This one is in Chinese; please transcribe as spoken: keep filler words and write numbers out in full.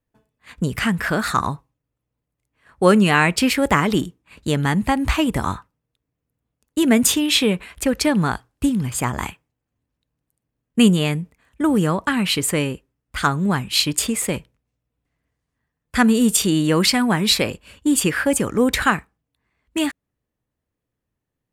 你看可好？我女儿知书达理，也蛮般配的哦。一门亲事就这么定了下来。那年陆游二十岁，唐婉十七岁。他们一起游山玩水，一起喝酒撸串儿，面